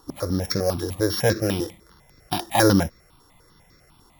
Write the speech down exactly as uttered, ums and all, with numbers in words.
of meteorology. There's certainly an element